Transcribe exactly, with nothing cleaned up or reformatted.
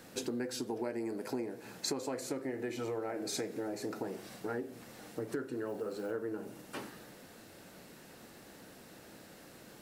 Just a mix of the wetting and the cleaner. So it's like soaking your dishes overnight in the sink. They're nice and clean, right? My thirteen-year-old does that every night.